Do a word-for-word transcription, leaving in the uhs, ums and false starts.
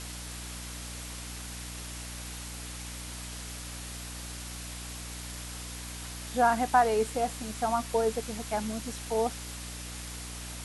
Já reparei, se é assim, se é uma coisa que requer muito esforço,